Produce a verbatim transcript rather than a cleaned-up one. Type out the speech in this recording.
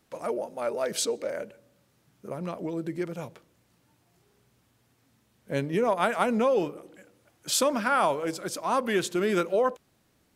But I want my life so bad that I'm not willing to give it up. And, you know, I, I know somehow it's, it's obvious to me that Orpah